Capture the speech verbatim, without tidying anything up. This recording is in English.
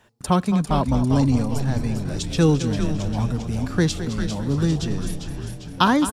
talking about millennials having less children, no longer being Christian or religious. I